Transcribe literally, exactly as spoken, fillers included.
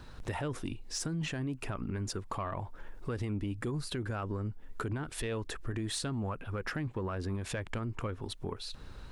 The healthy, sunshiny countenance of Carl, let him be ghost or goblin, could not fail to produce somewhat of a tranquilizing effect on Teufelsbürst.